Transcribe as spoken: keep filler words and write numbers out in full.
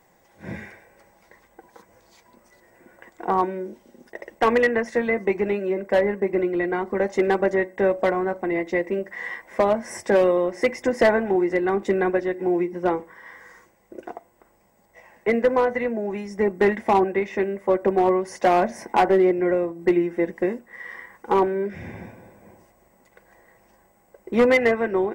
Tamil industry beginning N career beginning ले ना ಕೂಡ ಚಿನ್ನ budget ಪಡೋಂದ ಪನಿಯಾಚೆ I think first six to seven movies ಎಲ್ಲ ಚಿನ್ನ ಬಜೆಟ್ ಮೂವೀಸ್ தான் இந்த மாதிரி movies they build foundation for tomorrow stars அது என்னோட belief இருக்கு um you may never know